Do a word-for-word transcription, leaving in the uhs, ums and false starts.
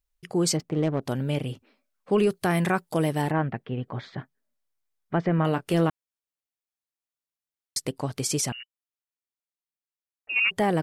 ikuisesti levoton meri, huljuttaen rakkolevää rantakivikossa. Vasemmalla kellaan kohti sisä. Täällä